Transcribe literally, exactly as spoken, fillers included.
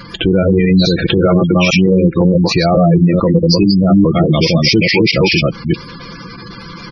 która jest, która ma być niekomercjalna i niekomercyjna, ponieważ nasza przyszłość